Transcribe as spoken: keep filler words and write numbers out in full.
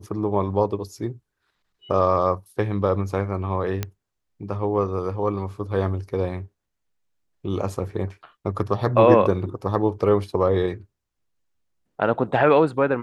فضلوا مع بعض باصين. ففهم بقى من ساعتها ان هو ايه، ده هو ده هو اللي المفروض هيعمل كده يعني. للأسف يعني. انا كنت بحبه اه، جدا، كنت بحبه بطريقة مش طبيعية يعني. انا كنت حابب قوي سبايدر